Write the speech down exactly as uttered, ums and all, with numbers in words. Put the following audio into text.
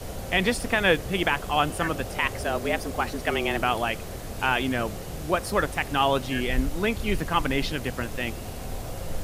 And just to kind of piggyback on some of the tech, so we have some questions coming in about like, uh, you know, what sort of technology, and Link used a combination of different things.